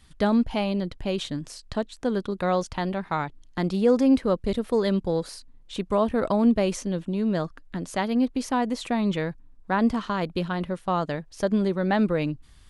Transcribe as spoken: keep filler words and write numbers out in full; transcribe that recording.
Dumb pain and patience touched the little girl's tender heart, and yielding to a pitiful impulse, she brought her own basin of new milk and, setting it beside the stranger, ran to hide behind her father, suddenly remembering